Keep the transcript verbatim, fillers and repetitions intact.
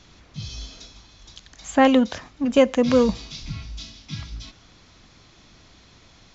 салют где ты был